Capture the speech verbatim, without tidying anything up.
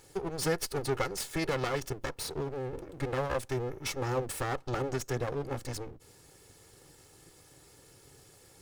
umsetzt und so ganz federleicht den Babs oben genau auf dem schmalen Pfad landest, der da oben auf diesem